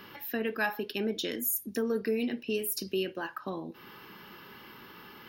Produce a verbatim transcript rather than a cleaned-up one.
photographic images, the lagoon appears to be a black hole.